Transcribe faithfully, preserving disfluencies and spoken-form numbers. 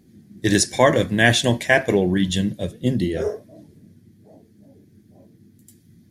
It is part of National Capital Region of India.